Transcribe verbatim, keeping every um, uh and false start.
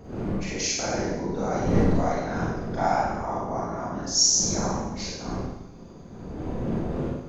کشور بودایی تایلند قرنها با نام سیام شناخت.